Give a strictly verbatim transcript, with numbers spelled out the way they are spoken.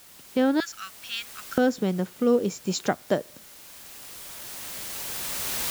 Illness or pain occurs when the flow is disrupted.